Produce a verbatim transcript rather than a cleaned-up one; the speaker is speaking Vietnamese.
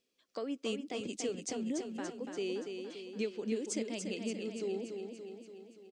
có uy tín tại thị trường trong nước và quốc tế. Nhiều phụ nữ trở thành nghệ nhân ưu tú.